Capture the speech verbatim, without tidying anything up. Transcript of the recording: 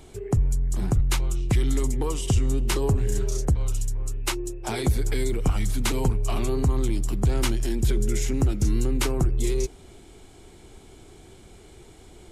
Killer boss, je wil doden. Hij veredelen, hij verdoden. Allemaal lief gedaan, mijn insect, dus je met mijn doden, yeah.